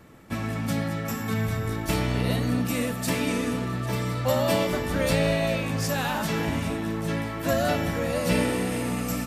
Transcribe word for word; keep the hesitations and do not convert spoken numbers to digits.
and give to you all the praise I bring, the praise.